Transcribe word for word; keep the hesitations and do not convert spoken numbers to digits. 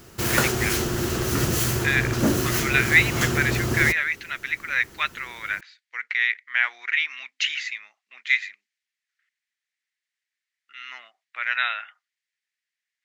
Película. Eh, cuando las vi me pareció que había visto una película de cuatro horas, porque me aburrí muchísimo, muchísimo. No, para nada.